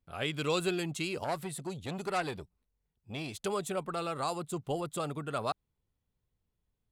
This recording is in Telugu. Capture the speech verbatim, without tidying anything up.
ఐదు రోజుల్నుంచి ఆఫీసుకు ఎందుకు రాలేదు? నీ ఇష్టమొచ్చినప్పుడల్లా రావచ్చు, పోవచ్చు అనుకుంటున్నావా?